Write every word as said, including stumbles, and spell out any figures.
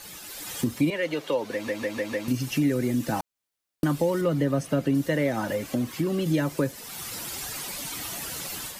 Sul finire di ottobre, di Sicilia orientale, Apollo ha devastato intere aree con fiumi di acque